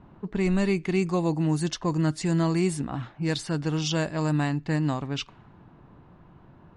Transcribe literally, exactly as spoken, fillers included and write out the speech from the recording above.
primjeri Griegovog muzičkog nacionalizma, jer sadrže elemente norveškog